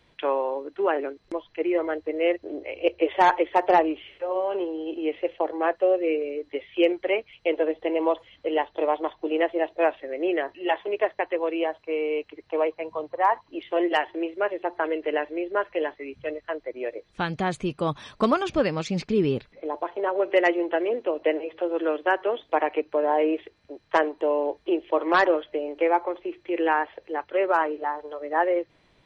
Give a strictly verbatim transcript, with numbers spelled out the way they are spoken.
dual. Hemos querido mantener esa esa tradición y, y ese formato de, de siempre. Entonces tenemos las pruebas masculinas y las pruebas femeninas. Las únicas categorías que, que, que vais a encontrar y son las mismas, exactamente las mismas que en las ediciones anteriores. Fantástico. ¿Cómo nos podemos inscribir? En la página web del Ayuntamiento tenéis todos los datos para que podáis tanto informaros de en qué va a consistir las, la prueba y las novedades